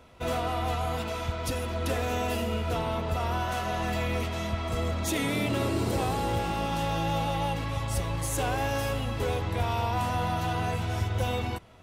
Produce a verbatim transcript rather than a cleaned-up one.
จะเดินต่อไปผู้ที่นำทางส่องแสงประกาย